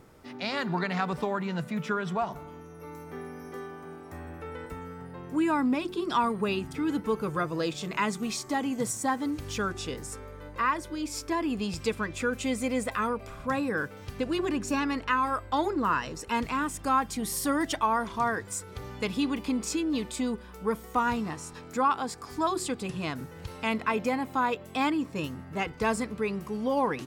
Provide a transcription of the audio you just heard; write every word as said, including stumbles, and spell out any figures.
And we're going to have authority in the future as well. We are making our way through the book of Revelation as we study the seven churches. As we study these different churches, it is our prayer that we would examine our own lives and ask God to search our hearts, that He would continue to refine us, draw us closer to Him, and identify anything that doesn't bring glory